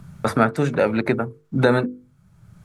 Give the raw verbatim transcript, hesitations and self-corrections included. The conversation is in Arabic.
ما سمعتوش ده قبل كده، ده من